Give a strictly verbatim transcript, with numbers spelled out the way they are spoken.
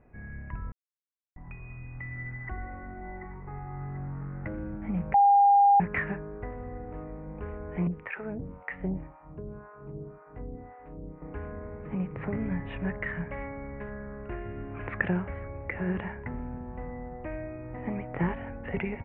Ani p***aka. Ani trunken. Ani die Sonne schmecken. Und das Gras hören. Wenn mit der berührt.